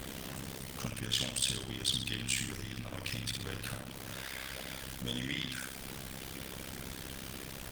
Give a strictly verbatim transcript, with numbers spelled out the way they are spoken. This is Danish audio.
konspirationsteorier, som gennemsyrer hele den amerikanske valgkamp. Men Emil,